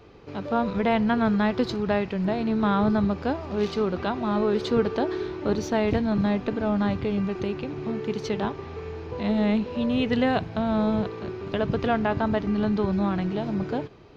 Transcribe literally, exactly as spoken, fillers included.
അപ്പം ഇവിടെ എണ്ണ നന്നായിട്ട് ചൂടായിട്ടുണ്ട്. ഇനി മാവ് നമുക്ക് ഒഴിച്ചു കൊടുക്കാം. മാവ് ഒഴിച്ചു കൊടുത്ത് ഒരു സൈഡ് നന്നായിട്ട് ബ്രൗൺ ആയി കഴിയുമ്പോഴത്തേക്കും തിരിച്ചിടാം. ഇനി ഇതിൽ എളുപ്പത്തിൽ ഉണ്ടാക്കാൻ പറ്റുന്നില്ലെന്ന് തോന്നുവാണെങ്കിൽ നമുക്ക്